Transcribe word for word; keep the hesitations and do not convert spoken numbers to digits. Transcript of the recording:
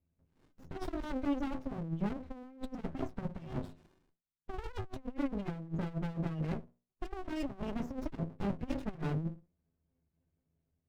There's also a joke Facebook page. You're now Zelda Writer. You can leave us a tip on Patreon.